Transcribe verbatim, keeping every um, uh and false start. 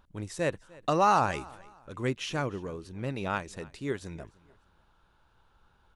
When he said, "Alive!" a great shout arose, and many eyes had tears in them.